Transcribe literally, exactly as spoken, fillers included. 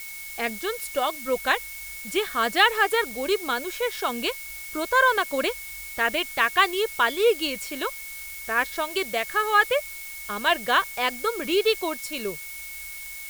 একজন stock broker যে হাজার হাজার গরীব মানুষের সঙ্গে প্রতারণা করে তাদের টাকা নিয়ে পালিয়ে গিয়েছিল, তার সঙ্গে দেখা হওয়াতে আমার গা একদম রি রি করছিল।